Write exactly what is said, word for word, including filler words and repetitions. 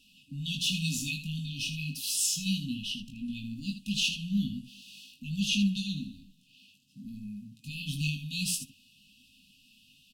не через это решают все наши проблемы. Вот почему очень долго каждое место